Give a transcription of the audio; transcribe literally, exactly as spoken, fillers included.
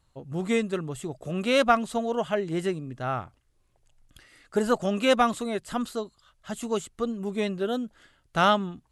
무교인들 모시고 공개 방송으로 할 예정입니다. 그래서 공개 방송에 참석하시고 싶은 무교인들은 다음